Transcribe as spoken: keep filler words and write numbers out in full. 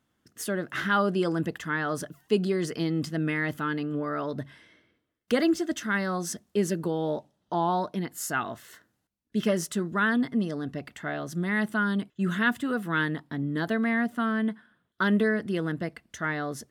sort of how the Olympic trials figures into the marathoning world. Getting to the trials is a goal all in itself, because to run in the Olympic trials marathon, you have to have run another marathon under the Olympic trials